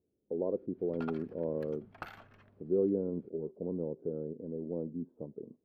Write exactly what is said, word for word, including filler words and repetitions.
A lot of people I meet are civilians or former military, and they want to do something.